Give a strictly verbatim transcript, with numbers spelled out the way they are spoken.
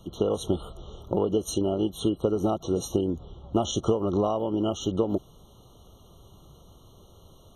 To je osmeh ovoj deci na licu i kada znate da ste im našli krov nad glavom i našli dom.